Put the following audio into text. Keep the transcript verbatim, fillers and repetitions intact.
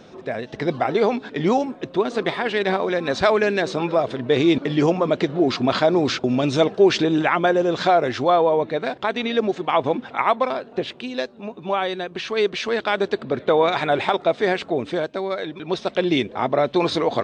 تكذب عليهم. اليوم التوانسه بحاجه الى هؤلاء الناس، هؤلاء الناس النظاف الباهين اللي هم ما كذبوش وما خانوش وما نزلقوش للعماله للخارج و وكذا، قاعدين يلموا في بعضهم عبر تشكيله معينه بشويه بشويه قاعده تكبر. توا احنا الحلقه فيها شكون؟ فيها توا المستقلين عبر تونس الاخرى.